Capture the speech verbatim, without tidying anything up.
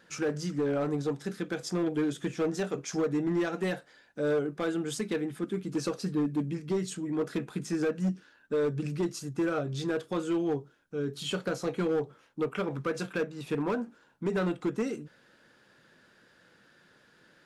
Tu l'as dit, un exemple très très pertinent de ce que tu viens de dire. Tu vois des milliardaires. Euh, par exemple, je sais qu'il y avait une photo qui était sortie de, de Bill Gates où il montrait le prix de ses habits. Euh, Bill Gates, il était là, jean à trois euros, euh, t-shirt à cinq euros. Donc là, on peut pas dire que l'habit fait le moine. Mais d'un autre côté,